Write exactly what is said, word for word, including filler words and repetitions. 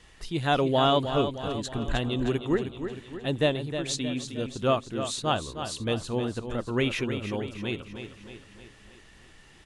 He had a wild hope that his companion would agree, and then he perceived that the doctor's silence meant only the preparation of an ultimatum.